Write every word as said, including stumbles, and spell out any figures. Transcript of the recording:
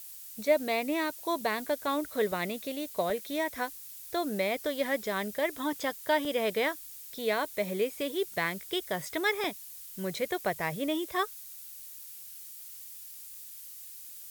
जब मैंने आपको बैंक अकाउंट खुलवाने के लिए कॉल किया था, तो मैं तो यह जानकर भौंचक्का ही रह गया कि आप पहले से ही बैंक के कस्टमर हैं। मुझे तो पता ही नहीं था।